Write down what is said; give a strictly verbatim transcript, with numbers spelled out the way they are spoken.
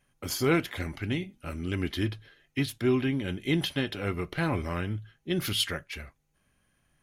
A third company, Unlimited, is building an Internet over Powerline infrastructure.